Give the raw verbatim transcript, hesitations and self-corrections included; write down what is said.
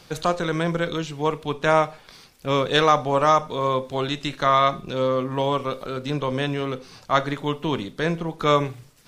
Statele membre își vor putea elabora politica lor din domeniul agriculturii, pentru că